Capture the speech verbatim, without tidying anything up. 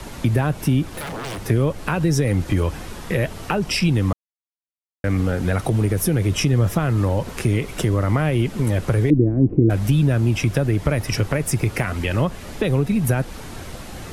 i dati meteo, ad esempio eh, al cinema, nella comunicazione che i cinema fanno, che, che oramai eh, prevede anche la dinamicità dei prezzi, cioè prezzi che cambiano, vengono utilizzati